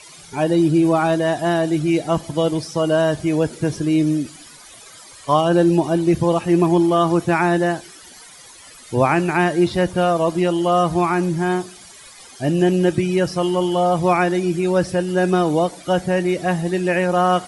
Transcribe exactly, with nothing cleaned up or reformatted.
عليه وعلى آله أفضل الصلاة والتسليم. قال المؤلف رحمه الله تعالى: وعن عائشة رضي الله عنها أن النبي صلى الله عليه وسلم وقت لأهل العراق